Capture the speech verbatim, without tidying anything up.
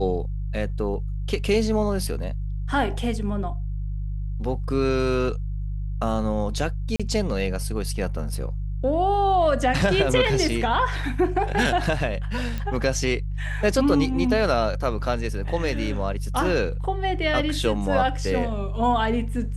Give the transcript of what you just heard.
えっと、け刑事ものですよね。はい、刑事もの。僕、あの、ジャッキー・チェンの映画すごい好きだったんですよ。おー、ジャッキー・チェンですか？はい。昔。でちょっとに似たような多分感じですよね。コメディもありつつ、コメディありつつ、アクションもあって、アクションもありつつ、